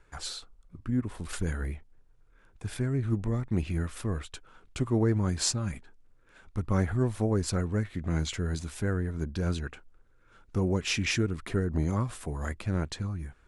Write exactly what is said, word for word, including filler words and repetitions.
Yes, a beautiful fairy. The fairy who brought me here first took away my sight, but by her voice I recognized her as the fairy of the desert, though what she should have carried me off for I cannot tell you.